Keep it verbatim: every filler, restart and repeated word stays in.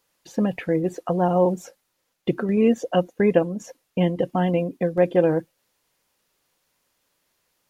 Symmetries allows degrees of freedoms in defining irregular.